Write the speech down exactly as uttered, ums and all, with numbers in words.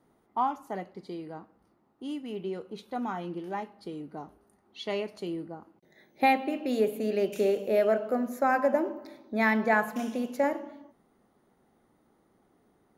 All select ചെയ്യുക. ഈ video ഇഷ്ടമായെങ്കിൽ ലൈക്ക് ചെയ്യുക, ഷെയർ ചെയ്യുക. ഹാപ്പി പി എസ് സിയിലേക്ക് ഏവർക്കും സ്വാഗതം. ഞാൻ ജാസ്മിൻ ടീച്ചർ.